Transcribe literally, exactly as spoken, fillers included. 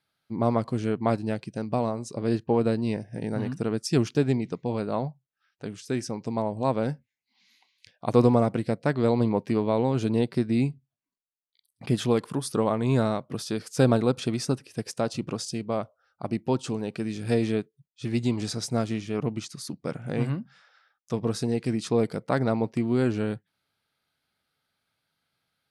mám akože mať nejaký ten balans a vedieť povedať nie, hej, na niektoré mm. veci. A už vtedy mi to povedal, tak už vtedy som to mal v hlave. A toto ma napríklad tak veľmi motivovalo, že niekedy, keď človek frustrovaný a proste chce mať lepšie výsledky, tak stačí proste iba, aby počul niekedy, že hej, že, že vidím, že sa snažíš, že robíš to super, hej. Mm-hmm. To proste niekedy človeka tak namotivuje, že